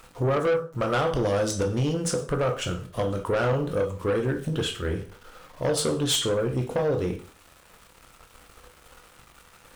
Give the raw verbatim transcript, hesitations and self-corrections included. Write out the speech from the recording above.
Whoever monopolized the means of production on the ground of greater industry also destroyed equality.